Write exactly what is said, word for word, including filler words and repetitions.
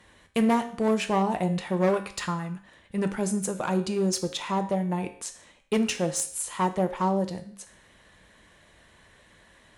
In that bourgeois and heroic time, in the presence of ideas which had their knights, interests had their paladins,